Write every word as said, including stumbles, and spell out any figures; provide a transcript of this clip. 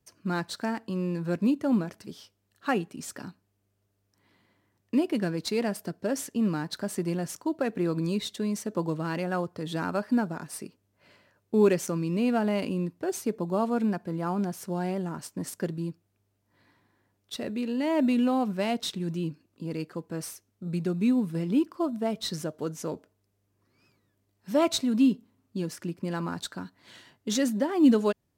Mačka in vrnitev mrtvih. Haitijska. Nekega večera sta pes in mačka sedela skupaj pri ognjišču in se pogovarjala o težavah na vasi. Ure so minevale in pes je pogovor napeljal na svoje lastne skrbi. Če bi le bilo več ljudi, je rekel pes, bi dobil veliko več za podzob. Več ljudi, je vzkliknila mačka. Že zdaj ni dovolj.